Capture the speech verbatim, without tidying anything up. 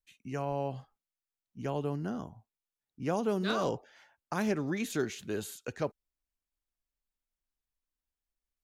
y'all, y'all don't know. Y'all don't no. know. I had researched this a couple